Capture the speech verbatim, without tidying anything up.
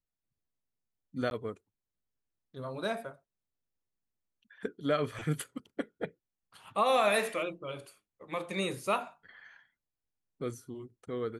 لا برضه. يبقى مدافع. لا برضه. اه عرفته عرفته عرفته، مارتينيز صح؟ مظبوط هو ده.